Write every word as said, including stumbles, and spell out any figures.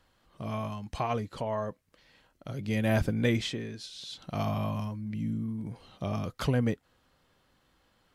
um, Polycarp, again, Athanasius, um, you, uh, Clement,